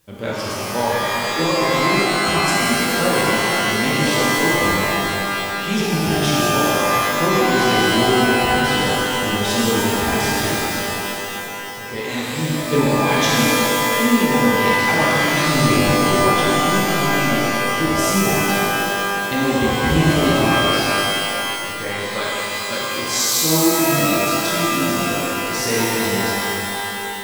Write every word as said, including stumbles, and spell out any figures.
And passes the ball. Well, really constantly play and make yourself open. He's going to pass you the ball. Kobe is a really good passer when somebody can pass it to. Okay, and if you've been watching any one of the I watch any game, you watch any game, you would see that. And it would be painfully obvious. Okay, but, but it's so easy, it's too easy to say things